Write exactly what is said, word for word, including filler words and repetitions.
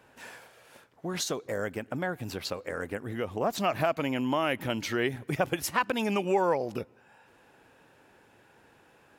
We're so arrogant. Americans are so arrogant. We go, well, that's not happening in my country. Yeah, but it's happening in the world.